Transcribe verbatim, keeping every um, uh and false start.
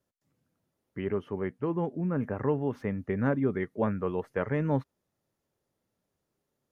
pero sobre todo un algarrobo centenario de cuando los terrenos